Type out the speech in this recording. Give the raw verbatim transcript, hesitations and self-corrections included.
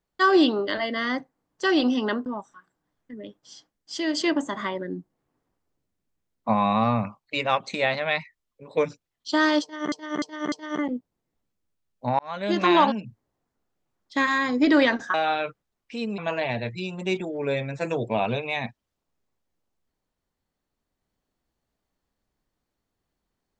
เจ้าหญิงอะไรนะเจ้าหญิงแห่งน้ำตกค่ะใช่ไหมชื่อชื่อภาษาไทยมันอ๋อ Queen of Tears ใช่ไหมคุณคุณใช่ใช่ใช่ใช่ใช่อ๋อเรื่องนั้นพี่ต้องลองใช่พี่ดูยังคะเอ่อพี่มีมาแหละแต่พี่ไม่ได้ดูเลยมันสนุกเหรอเรื่องเนี้ย